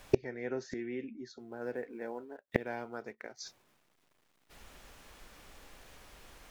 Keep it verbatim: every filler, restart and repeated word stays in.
ingeniero civil y su madre, Leona, era ama de casa.